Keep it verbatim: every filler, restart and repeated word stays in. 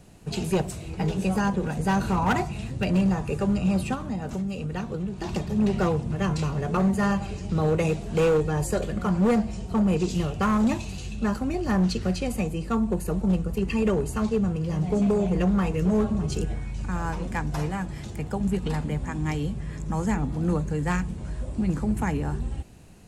chị Diệp là những cái da thuộc loại da khó đấy. Vậy nên là cái công nghệ Hair Drop này là công nghệ mà đáp ứng được tất cả các nhu cầu, nó đảm bảo là bong da màu đẹp, đều và sợi vẫn còn nguyên, không hề bị nở to nhé. Và không biết là chị có chia sẻ gì không, cuộc sống của mình có gì thay đổi sau khi mà mình làm combo về lông mày với môi không hả chị? À, mình cảm thấy là cái công việc làm đẹp hàng ngày ấy, nó giảm một nửa thời gian, mình không phải uh,